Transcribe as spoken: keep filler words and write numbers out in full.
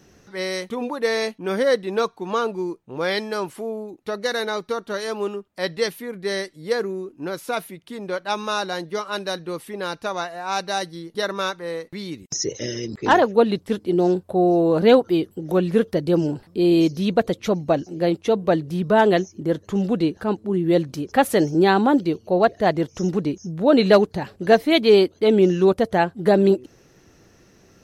ɓe tumbuɗe no heedi nokku mangu mo en non fuu to gere nawtorto e mun e defirde yeru no safi kindo ɗammalan jon andal dow fina tawa e aadaji jermaɓe wiiri ara gollitirɗi noon ko rewɓe gollirta demu e dibata cobbal ngam cobbal dibangal nder tumbude kam ɓuri welde kasen nyamande ko watta nder tumbude boni lawta gafeje ɗemin lotata ngam min